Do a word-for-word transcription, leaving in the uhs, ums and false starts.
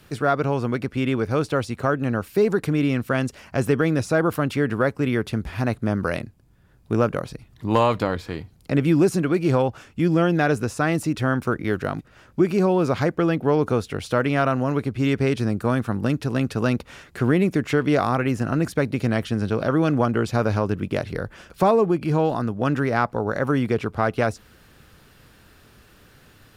Rabbit holes on Wikipedia with host Darcy Carden and her favorite comedian friends as they bring the cyber frontier directly to your tympanic membrane. We love Darcy. Love Darcy. And if you listen to WikiHole, you learn that is the sciencey term for eardrum. WikiHole is a hyperlink roller coaster, starting out on one Wikipedia page and then going from link to link to link, careening through trivia, oddities, and unexpected connections until everyone wonders how the hell did we get here. Follow WikiHole on the Wondery app or wherever you get your podcasts.